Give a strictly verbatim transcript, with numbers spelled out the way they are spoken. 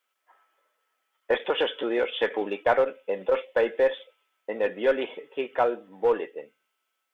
Estos estudios se publicaron en dos papers en el Biological Bulletin.